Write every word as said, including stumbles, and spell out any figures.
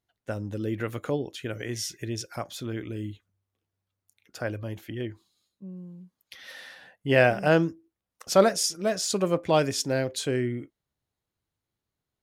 than the leader of a cult. You know, it is it is absolutely tailor-made for you. Mm. Yeah. Um. So let's let's sort of apply this now to